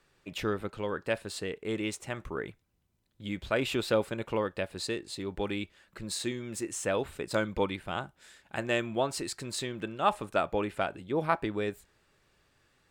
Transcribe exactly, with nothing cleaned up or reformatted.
nature of a caloric deficit, it is temporary. You place yourself in a caloric deficit, so your body consumes itself, its own body fat, and then once it's consumed enough of that body fat that you're happy with,